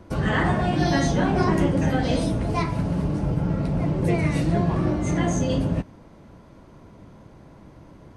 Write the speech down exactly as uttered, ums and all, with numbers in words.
しかし